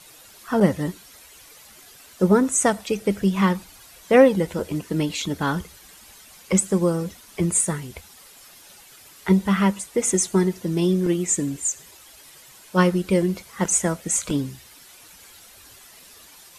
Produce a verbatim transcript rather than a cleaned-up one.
However, the one subject that we have very little information about is the world inside. And perhaps this is one of the main reasons why we don't have self-esteem.